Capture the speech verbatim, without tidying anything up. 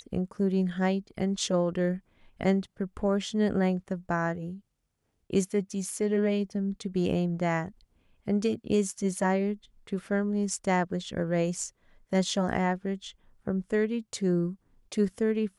including height and shoulder and proportionate length of body, is the desideratum to be aimed at, and it is desired to firmly establish a race that shall average from thirty-two to thirty-four